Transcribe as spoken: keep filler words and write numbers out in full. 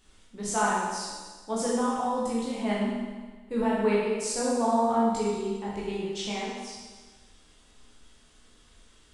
Besides, was it not all due to him, who had waited so long on duty at the gate of chance?